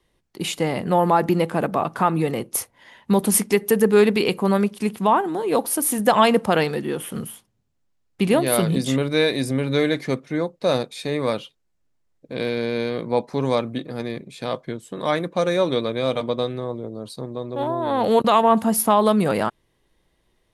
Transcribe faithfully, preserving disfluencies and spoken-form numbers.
İşte normal binek araba, kamyonet. Motosiklette de böyle bir ekonomiklik var mı yoksa siz de aynı parayı mı ödüyorsunuz? Biliyor musun Ya hiç? İzmir'de İzmir'de öyle köprü yok da şey var. Ee, vapur var. Bir, hani şey yapıyorsun. Aynı parayı alıyorlar ya. Arabadan ne alıyorlarsa ondan da bunu Ha, alıyorlar. orada avantaj sağlamıyor yani.